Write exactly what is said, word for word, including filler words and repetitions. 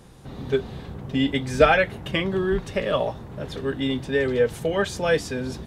The, the exotic kangaroo tail. That's what we're eating today. We have four slices.